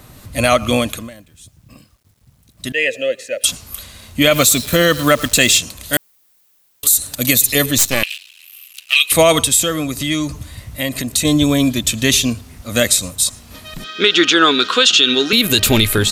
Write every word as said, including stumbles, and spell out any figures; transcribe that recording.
and outgoing commanders. Today is no exception. You have a superb reputation against every standard. I look forward to serving with you and continuing the tradition of excellence. Major General McQuestion will leave the twenty-first